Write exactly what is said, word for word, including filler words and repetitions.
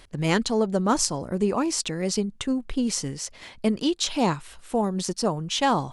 The mantle of the mussel or the oyster is in two pieces, and each half forms its own shell.